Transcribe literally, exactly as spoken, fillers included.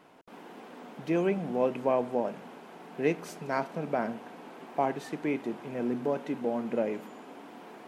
During World War One, Rix's National Bank participated in a Liberty Bond drive.